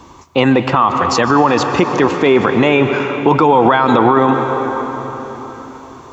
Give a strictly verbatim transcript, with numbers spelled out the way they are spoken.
In the conference, everyone has picked their favorite name. We'll go around the room.